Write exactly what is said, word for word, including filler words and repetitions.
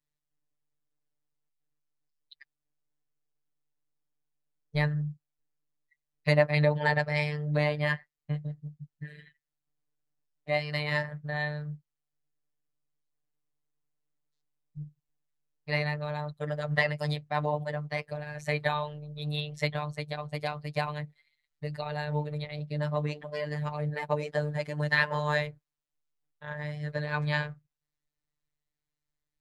Nhanh. Hay đáp án đúng là đáp án B nha. Cái này à, là, cái này là gọi là tụi nó động tác này coi nhịp ba bốn, cái động tác gọi là xoay tròn nhiên nhiên, xoay tròn xoay tròn xoay tròn xoay tròn này, được gọi là buông cái nhảy, cái nó phổ biến trong cái lễ hội là phổ biến từ thế kỷ mười tám thôi. Ai, tên là ông nha.